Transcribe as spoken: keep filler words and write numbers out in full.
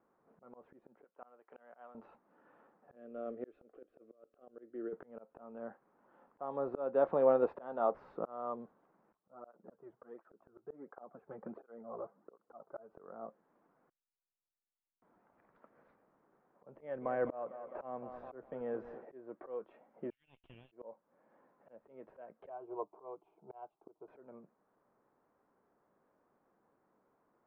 my most recent trip down to the Canary Islands. And um, here's some clips of uh, Tom Rigby ripping it up down there. Tom was uh, definitely one of the standouts um, uh, at these breaks, which is a big accomplishment considering all the those top guys that were out. One thing I admire about Tom's surfing is his approach. He's really casual, and I think it's that casual approach matched with a certain